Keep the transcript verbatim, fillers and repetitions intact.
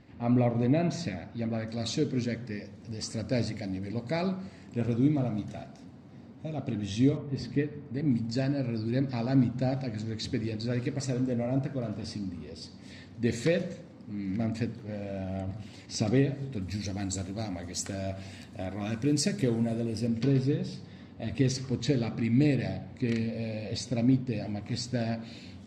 Amb l'ordenança i amb la declaració de projecte estratègic a nivell local, les reduïm a la meitat. La previsió és que de mitjana reduirem a la meitat aquests expedients, és a dir, que passarem de noranta a quaranta-cinc dies. De fet, m'han fet saber, tot just abans d'arribar a aquesta roda de premsa, que una de les empreses, que és potser la primera que es tramita amb aquesta